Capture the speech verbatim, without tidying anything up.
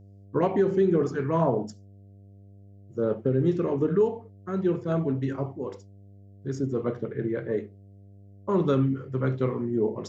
Wrap your fingers around the perimeter of the loop, and your thumb will be upward. This is the vector area A, or the, the vector mu also.